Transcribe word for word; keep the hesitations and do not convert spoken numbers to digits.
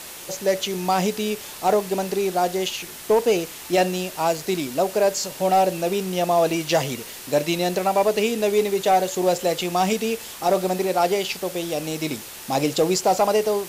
असल्याची माहिती आरोग्यमंत्री राजेश टोपे यांनी आज दिली। लवकरच होणार नवीन नियमावली जाहीर। गर्दी नियंत्रणाबाबतही नवीन विचार सुरू असल्याची माहिती आरोग्यमंत्री राजेश टोपे यांनी दिली। मागील चोवीस तासामध्ये तो